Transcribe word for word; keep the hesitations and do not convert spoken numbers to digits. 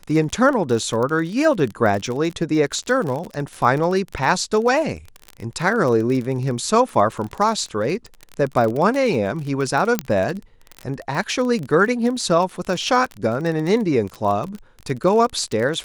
the internal disorder yielded gradually to the external and finally passed away, entirely leaving him so far from prostrate that by one a m he was out of bed and actually girding himself with a shotgun and an Indian club to go upstairs